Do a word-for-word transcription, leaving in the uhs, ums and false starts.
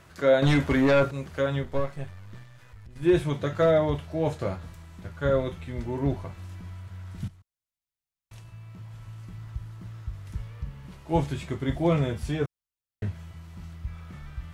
Тканью приятно, тканью пахнет. Здесь вот такая вот кофта. Такая вот кенгуруха. Кофточка прикольная, цвет.